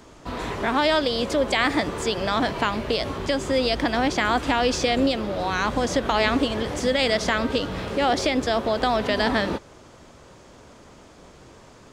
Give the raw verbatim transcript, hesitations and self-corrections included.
然后又离住家很近，然后很方便，就是也可能会想要挑一些面膜啊，或是保养品之类的商品，又有现折活动，我觉得很